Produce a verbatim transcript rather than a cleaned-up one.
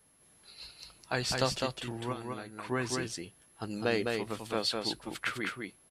I started to run like crazy and made for the first group of three.